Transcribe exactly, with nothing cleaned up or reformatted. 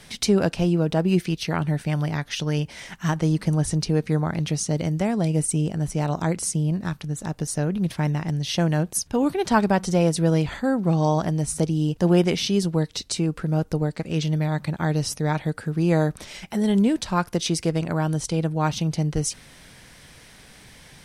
to a K U O W feature on her family, actually, uh, that you can listen to if you're more interested in their legacy and the Seattle art scene after this episode. You can find that in the show notes. But what we're going to talk about today is really her role in the city, the way that she's worked to promote the work of Asian American artists throughout her career, and then a new talk that she's giving around the state of Washington this year.